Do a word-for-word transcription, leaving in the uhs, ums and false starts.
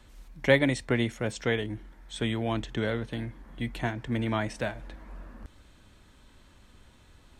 Dragon is pretty frustrating, so you want to do everything you can to minimize that.